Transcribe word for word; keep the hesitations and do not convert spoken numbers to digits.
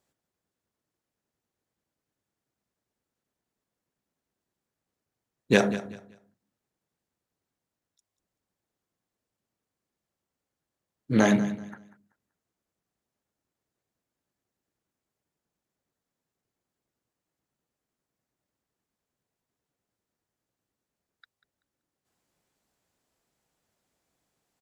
Ja, ja, ja, ja. Nein, nein, nein.